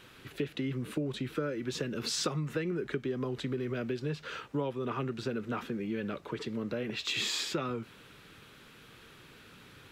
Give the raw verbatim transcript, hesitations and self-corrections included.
fifty, even forty, thirty percent of something that could be a multi-million pound business, rather than one hundred percent of nothing that you end up quitting one day. And it's just so